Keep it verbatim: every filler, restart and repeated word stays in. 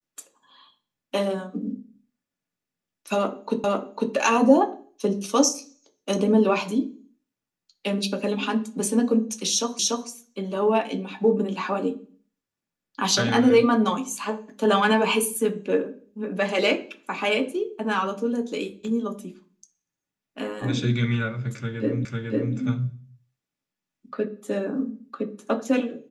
آمم فكنت كنت قاعدة في الفصل آآ دايمًا لوحدي، آآ مش باكلّم حد، بس أنا كنت الشخص الشخص اللي هو المحبوب من اللي حواليّا، عشان أيوه، أنا أيوه. دايمًا noise حتى لو أنا باحس ب بهلاك في حياتي، أنا على طول هتلاقيني لطيفة. ده شيء آمم جميل على فكرة جدًا، آآ فكرة جدًا، آمم فعلًا. كنت كنت أكتر